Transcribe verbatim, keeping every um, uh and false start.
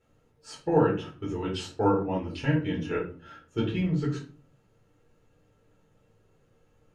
Sport, with which sport won the championship, the team's